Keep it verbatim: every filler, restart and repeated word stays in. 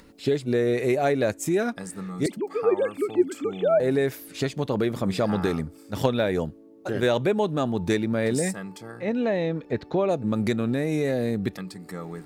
שיש ל-איי איי להציע, יש אלף שש מאות ארבעים וחמישה מודלים, נכון להיום. והרבה מאוד מהמודלים האלה, אין להם את כל המנגנוני